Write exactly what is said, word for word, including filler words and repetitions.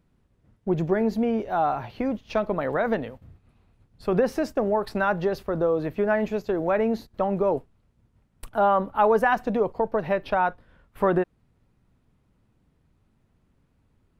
which brings me a huge chunk of my revenue. So this system works not just for those. If you're not interested in weddings, don't go. Um, I was asked to do a corporate headshot for this